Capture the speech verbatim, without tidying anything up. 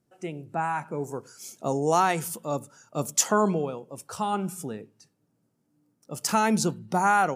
back over a life of, of turmoil, of conflict, of times of battle.